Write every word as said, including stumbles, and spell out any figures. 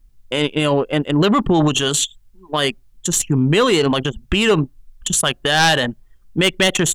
and you know, and, and Liverpool would just like just humiliate him, like just beat him just like that, and make Manchester